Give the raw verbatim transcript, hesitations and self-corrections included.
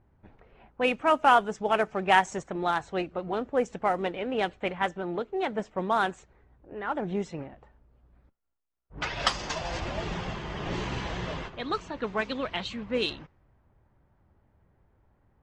Well, you profiled this water for gas system last week, but one police department in the upstate has been looking at this for months. Now they're using it. It looks like a regular S U V.